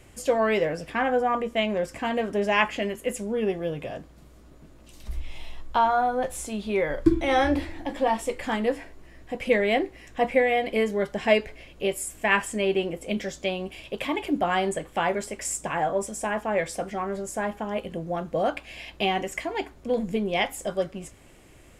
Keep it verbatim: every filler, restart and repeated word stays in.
story. There's a kind of a zombie thing. There's kind of, there's action. It's, it's really, really good. Uh, let's see here. And a classic kind of Hyperion. Hyperion is worth the hype. It's fascinating. It's interesting. It kind of combines like five or six styles of sci-fi or subgenres of sci-fi into one book. And it's kind of like little vignettes of like these